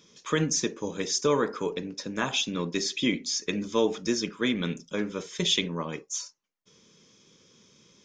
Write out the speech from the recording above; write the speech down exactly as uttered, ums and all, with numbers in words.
Principal historical international disputes involve disagreement over fishing rights.